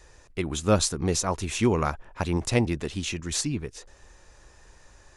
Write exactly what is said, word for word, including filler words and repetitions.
It was thus that Miss Altifiorla had intended that he should receive it.